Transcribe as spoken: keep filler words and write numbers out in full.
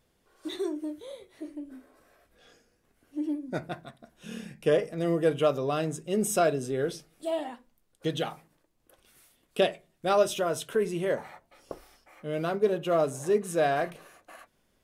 Okay, and then we're going to draw the lines inside his ears. Yeah. Good job. Okay, now let's draw his crazy hair. And I'm going to draw a zigzag